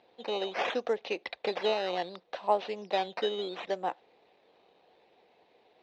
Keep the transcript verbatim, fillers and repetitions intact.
Lee super kicked Kazarian, causing them to lose the match.